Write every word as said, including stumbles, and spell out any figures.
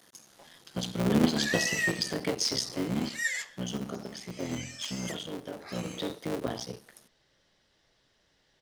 Els problemes específics d'aquests sistemes no són cap accident, són el resultat de l'objectiu bàsic.